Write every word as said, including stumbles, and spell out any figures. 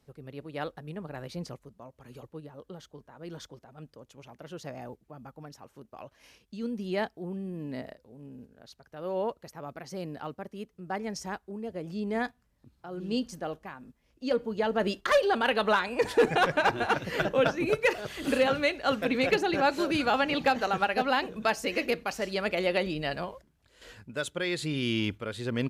Joaquim Maria Pujal, a mi no m'agrada gens el futbol, però jo el Pujal l'escoltava i l'escoltàvem tots, vosaltres ho sabeu, quan va començar el futbol. I un dia un, un espectador que estava present al partit va llançar una gallina al mig del camp. I el Pujal va dir, ai, la marga blanc! O sigui que realment el primer que se li va acudir va venir al cap de la marga blanc va ser que què passaria amb aquella gallina, no? Després, i precisament